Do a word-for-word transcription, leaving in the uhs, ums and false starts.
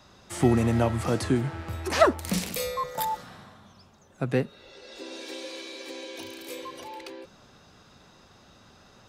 falling in love with her too. A bit.